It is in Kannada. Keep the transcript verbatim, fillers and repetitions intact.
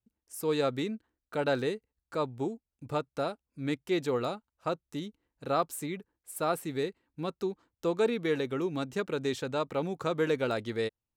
ಸೋಯಾಬೀನ್, ಕಡಲೆ, ಕಬ್ಬು, ಭತ್ತ, ಮೆಕ್ಕೆಜೋಳ, ಹತ್ತಿ, ರಾಪ್ಸೀಡ್, ಸಾಸಿವೆ ಮತ್ತು ತೊಗರಿ ಬೇಳೆಗಳು ಮಧ್ಯಪ್ರದೇಶದ ಪ್ರಮುಖ ಬೆಳೆಗಳಾಗಿವೆ.